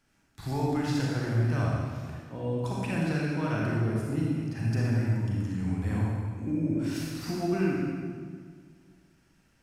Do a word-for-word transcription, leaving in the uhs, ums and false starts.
부업을 시작하려 합니다. 어, 커피 한 잔과 라디오가 있으니 잔잔한 행복이 들려오네요. 오, 부업을